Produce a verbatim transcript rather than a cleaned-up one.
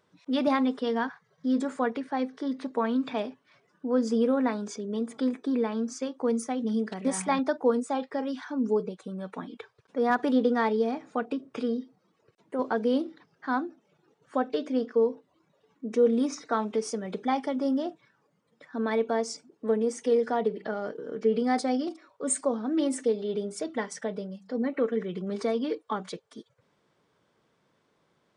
ये ध्यान रखिएगा ये जो पैंतालीस की जो पॉइंट है वो जीरो लाइन से मेन स्केल की लाइन से कोइंसाइड नहीं कर रहा है। किस लाइन तक कोइंसाइड कर रही है हम वो देखेंगे पॉइंट। तो यहाँ पे रीडिंग आ रही है तैंतालीस। तो अगेन हम तैंतालीस को जो लीस्ट काउंट से मल्टीप्लाई कर देंगे, हमारे पास वर्नियर स्केल का रीडिंग आ जाएगी, उसको हम मेन स्केल रीडिंग से प्लस कर देंगे तो हमें टोटल रीडिंग मिल जाएगी ऑब्जेक्ट की।